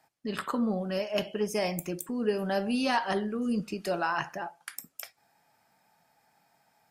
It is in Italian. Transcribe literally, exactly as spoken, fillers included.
Nel comune è presente pure una via a lui intitolata.